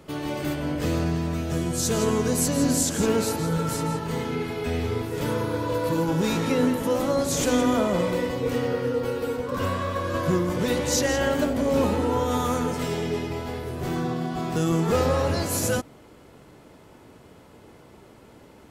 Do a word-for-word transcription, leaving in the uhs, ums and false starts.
And so this is Christmas for weak and for strong, the rich and the poor. The road is so